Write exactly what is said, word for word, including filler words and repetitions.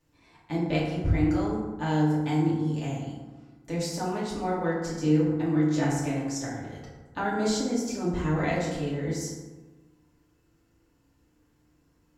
and Becky Pringle of N E A. There's so much more work to do, and we're just getting started. Our mission is to empower educators